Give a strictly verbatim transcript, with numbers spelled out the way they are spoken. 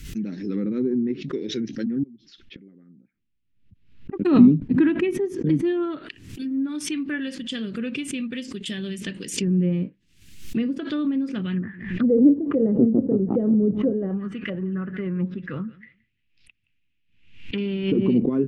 La, la verdad, en México, o sea, en español me gusta escuchar la banda. No, creo que eso, es, eso no siempre lo he escuchado. Creo que siempre he escuchado esta cuestión de me gusta todo menos la banda. De gente que la gente pronuncia mucho la música del norte de México. Eh, ¿Cómo cuál?